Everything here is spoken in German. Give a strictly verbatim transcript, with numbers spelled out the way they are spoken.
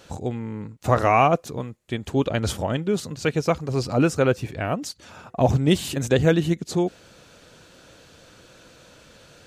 um Verrat und den Tod eines Freundes und solche Sachen. Das ist alles relativ ernst. Auch nicht ins Lächerliche gezogen.